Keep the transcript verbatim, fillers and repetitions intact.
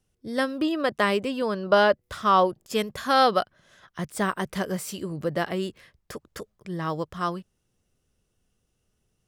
ꯂꯝꯕꯤ ꯃꯇꯥꯏꯗ ꯌꯣꯟꯕ ꯊꯥꯎ ꯆꯦꯟꯊꯕ ꯑꯆꯥ ꯑꯊꯛ ꯑꯁꯤ ꯎꯕꯗ ꯑꯩ ꯊꯨꯛ ꯊꯨꯛ ꯂꯥꯎꯕ ꯐꯥꯎꯏ꯫